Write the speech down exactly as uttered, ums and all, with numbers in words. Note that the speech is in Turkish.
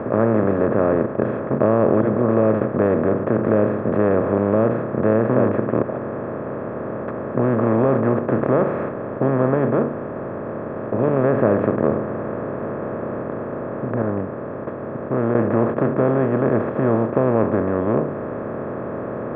hangi millete aittir? A. Uygurlar, B. Göktürkler, C. Hunlar, D. Selçuklular. Uygurlar, Göktürkler, Hun ve neydi? Hun ve Selçuklu. Yani böyle Göktürklerle ilgili eski yazıtlar var deniyordu.